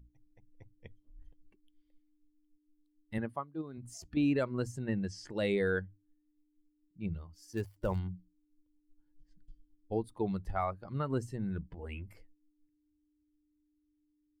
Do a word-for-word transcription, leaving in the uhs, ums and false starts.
And if I'm doing speed, I'm listening to Slayer, you know, System, old school Metallica. I'm not listening to Blink.